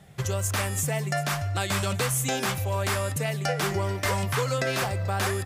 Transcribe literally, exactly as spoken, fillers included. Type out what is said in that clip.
Just can't sell it. Now you don't see me for your telly. You won't come follow me like Balotelli.